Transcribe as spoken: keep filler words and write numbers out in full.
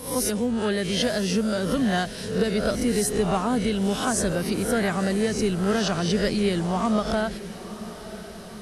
هم والذي جاء ضمن باب تأطير استبعاد المحاسبة في إطار عمليات المراجعة الجبائية المعمقة.